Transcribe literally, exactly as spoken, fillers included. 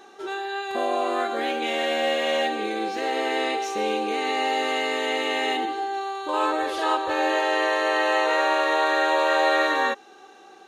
Chord ringing, music singing, barber shopping.